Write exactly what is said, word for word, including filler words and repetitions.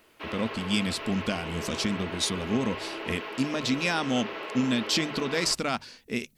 Però ti viene spontaneo facendo questo lavoro. Eh, immaginiamo un centrodestra eh,